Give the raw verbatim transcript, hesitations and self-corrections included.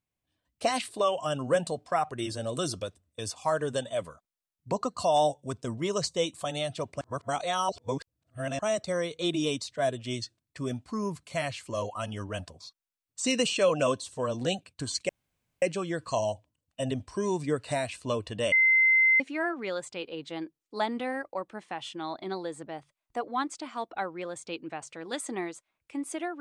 Cash flow on rental properties in Elizabeth is harder than ever. Book a call with the Real Estate Financial Planner proprietary eighty-eight strategies to improve cash flow on your rentals. See the show notes for a link to schedule your call and improve your cash flow today. If you're a real estate agent, lender, or professional in Elizabeth that wants to help our real estate investor listeners, consider